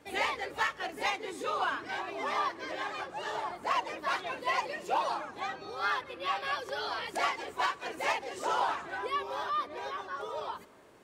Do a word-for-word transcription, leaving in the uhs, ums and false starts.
زاد الفقر زاد الجوع يا مواطن يا موجوع زاد الفقر زاد الجوع يا مواطن يا موجوع زاد الفقر زاد الجوع يا مواطن يا موجوع